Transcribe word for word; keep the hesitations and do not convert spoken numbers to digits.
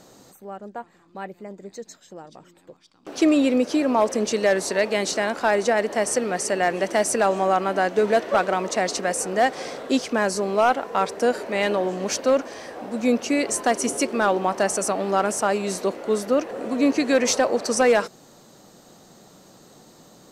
sularında maarifləndirici çıxışlar baş tutub. iki min iyirmi iki iyirmi altıncı illər üzrə gənclərin xarici ali təhsil müəssisələrində təhsil almalarına da dövlət proqramı çərçivəsində ilk məzunlar artıq müəyyən olunmuşdur. Bugünkü statistik məlumata əsasən onların sayı yüz doqquzdur. Bugünkü görüşdə otuza yaxın